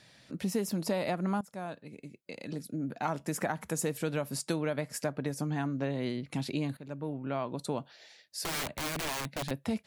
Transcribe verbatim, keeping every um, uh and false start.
Precis som du säger, även om man ska, liksom, alltid ska akta sig för att dra för stora växlar på det som händer i kanske enskilda bolag och så, så är det kanske ett tecken